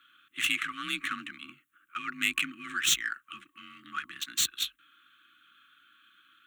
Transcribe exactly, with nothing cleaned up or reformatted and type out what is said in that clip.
If he could only come to me, I would make him overseer of all my businesses.